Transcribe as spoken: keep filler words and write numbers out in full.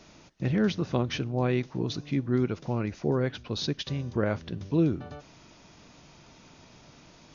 And here's the function y equals the cube root of quantity four x plus sixteen graphed in blue.